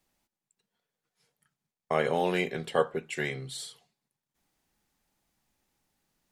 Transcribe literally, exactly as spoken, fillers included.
I only interpret dreams.